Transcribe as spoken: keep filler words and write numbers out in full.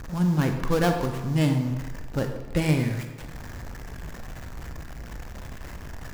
One might put up with men, but bears